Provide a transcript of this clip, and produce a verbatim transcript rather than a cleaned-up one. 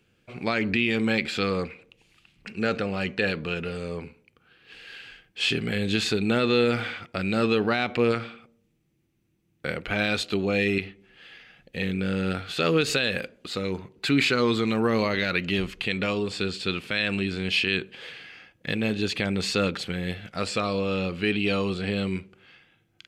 like D M X, uh, nothing like that. But uh, shit, man, just another another rapper that passed away, and uh, so it's sad. So two shows in a row, I gotta give condolences to the families and shit, and that just kind of sucks, man. I saw uh, videos of him